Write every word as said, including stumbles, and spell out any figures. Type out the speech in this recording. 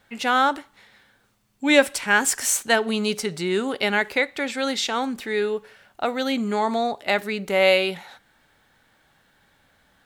job. We have tasks that we need to do, and our character is really shown through a really normal, everyday